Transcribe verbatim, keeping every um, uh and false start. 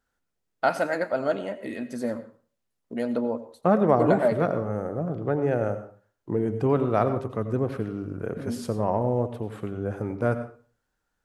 احسن حاجه في المانيا الالتزام والانضباط اه دي في كل معروف. لا حاجه. لا ألمانيا من الدول العالم المتقدمة في ال- في مم. الصناعات وفي الهندسة